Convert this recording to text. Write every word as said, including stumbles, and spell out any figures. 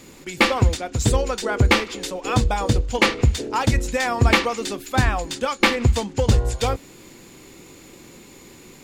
Be thorough, got the solar gravitation, so I'm bound to pull it. I gets down like brothers are found, ducked in from bullets, gun.